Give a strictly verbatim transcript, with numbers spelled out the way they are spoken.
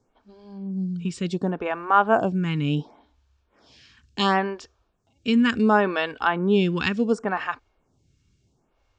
Mm. He said, you're going to be a mother of many. And in that moment, I knew whatever was going to happen,